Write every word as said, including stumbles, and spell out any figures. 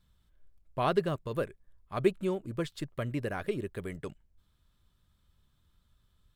பாதுகாப்பவர் அபிஜ்ஞொ விபஷ்சித் பண்டிதராக இருக்க வேண்டும்.